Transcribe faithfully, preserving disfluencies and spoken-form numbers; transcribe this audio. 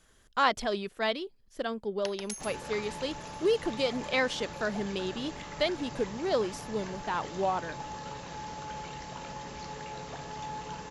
I tell you, Freddie, said Uncle William quite seriously, we could get an airship for him maybe, then he could really swim without water.